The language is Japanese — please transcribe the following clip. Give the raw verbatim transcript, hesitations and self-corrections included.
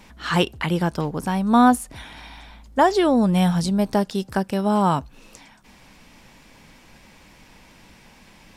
はい、ありがとうございます。ラジオをね始めたきっかけは